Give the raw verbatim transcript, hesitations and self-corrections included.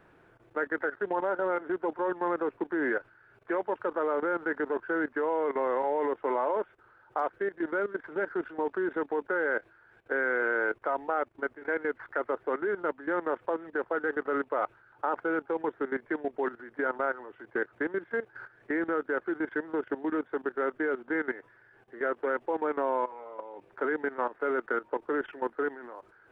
να κοιταχτεί μονάχα να λυθεί το πρόβλημα με τα σκουπίδια. Και όπως καταλαβαίνετε και το ξέρει και όλο, όλος ο λαός, αυτή η κυβέρνηση δεν χρησιμοποίησε ποτέ ε, τα ΜΑΤ με την έννοια της καταστολής να πηγαίνουν να σπάζουν κεφάλια κτλ. Αν θέλετε όμως τη δική μου πολιτική ανάγνωση και εκτίμηση, είναι ότι αυτή τη στιγμή το Συμβούλιο της Επικρατείας δίνει για το επόμενο τρίμηνο, αν θέλετε, το κρίσιμο τρίμηνο,